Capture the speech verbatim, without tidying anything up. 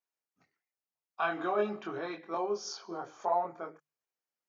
I'm going to hate those who have found that